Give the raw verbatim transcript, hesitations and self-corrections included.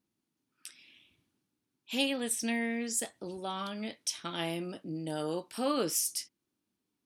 Hey listeners, long time no post.